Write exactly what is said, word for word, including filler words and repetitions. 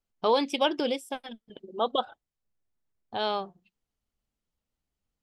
هو انت برضو لسه المطبخ؟ اه.